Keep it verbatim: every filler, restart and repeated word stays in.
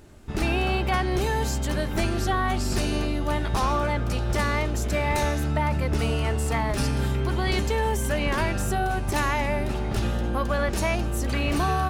Me gotten used to the things I see when all empty time stares back at me and says, what will you do so you aren't so tired? What will it take to be more?